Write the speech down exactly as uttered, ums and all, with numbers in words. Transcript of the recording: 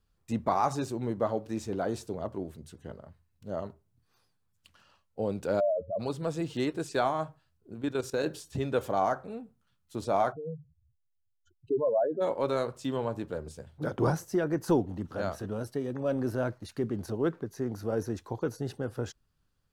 die Basis, um überhaupt diese Leistung abrufen zu können. Ja. Und äh, da muss man sich jedes Jahr wieder selbst hinterfragen, zu sagen, gehen wir weiter oder ziehen wir mal die Bremse? Ja, du hast sie ja gezogen, die Bremse. Ja. Du hast ja irgendwann gesagt, ich gebe ihn zurück, beziehungsweise ich koche jetzt nicht mehr.